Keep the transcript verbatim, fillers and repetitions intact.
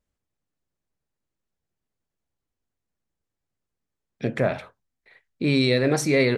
Eh, Claro. Y además, si hay